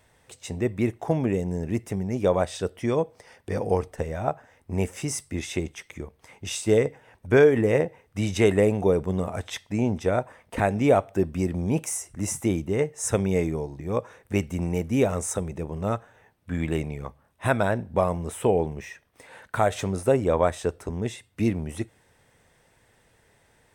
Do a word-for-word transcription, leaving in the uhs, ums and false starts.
içinde bir kumrenin ritmini yavaşlatıyor ve ortaya nefis bir şey çıkıyor. İşte böyle D J Lengo'ya bunu açıklayınca kendi yaptığı bir mix listeyi de Sami'ye yolluyor ve dinlediği an Sami de buna büyüleniyor. Hemen bağımlısı olmuş. Karşımızda yavaşlatılmış bir müzik